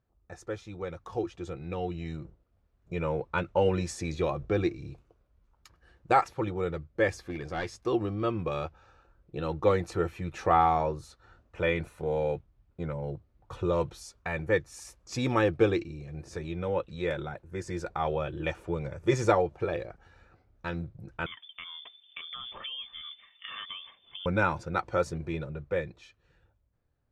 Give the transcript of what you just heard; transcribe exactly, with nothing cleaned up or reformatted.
especially when a coach doesn't know you, you know, and only sees your ability, that's probably one of the best feelings. I still remember, you know, going to a few trials, playing for, you know, clubs, and they'd see my ability and say, you know what, yeah, like, this is our left winger, this is our player, and and someone else, and that person being on the bench,